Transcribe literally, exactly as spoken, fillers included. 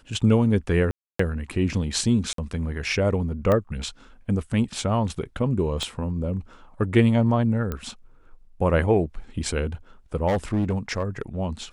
just knowing that they are there and occasionally seeing something like a shadow in the darkness and the faint sounds that come to us from them are getting on my nerves. But I hope, he said, that all three don't charge at once.